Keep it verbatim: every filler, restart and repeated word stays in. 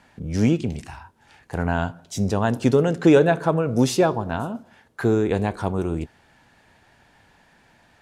유익입니다. 그러나 진정한 기도는 그 연약함을 무시하거나 그 연약함으로